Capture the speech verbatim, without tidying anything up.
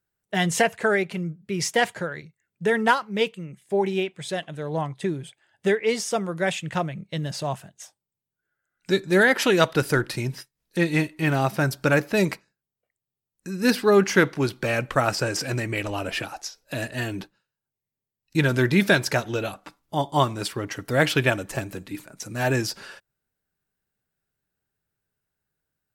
and Seth Curry can be Steph Curry. They're not making forty-eight percent of their long twos. There is some regression coming in this offense. They're actually up to thirteenth in, in offense, but I think this road trip was bad process and they made a lot of shots. And, you know, their defense got lit up on, on this road trip. They're actually down to tenth in defense. And that is